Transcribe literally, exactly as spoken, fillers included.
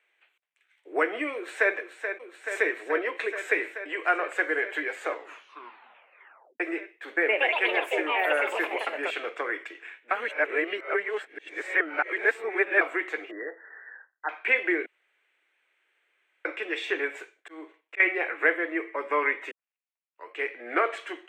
When you said, said, said save, when you click save, you are not saving it to yourself. Saving it to them, the Kenya Civil, uh, Civil Aviation Authority. That which Remy used the same witness with them written here, a pay bill and Kenya shillings to Kenya Revenue Authority. Okay, not to